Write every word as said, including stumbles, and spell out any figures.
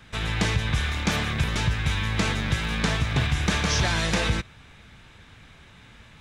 Shining.